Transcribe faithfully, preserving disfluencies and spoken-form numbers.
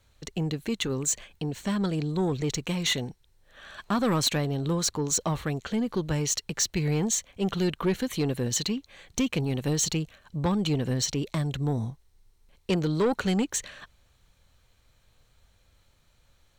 individuals in family law litigation. Other Australian law schools offering clinical-based experience include Griffith University, Deakin University, Bond University and more. In the law clinics,